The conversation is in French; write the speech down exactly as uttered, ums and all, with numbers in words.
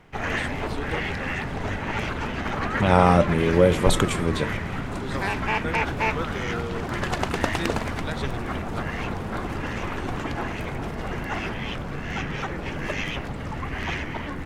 Ah, mais ouais, je vois ce que tu veux dire. Genre, même en mode, euh, tu sais, là j'ai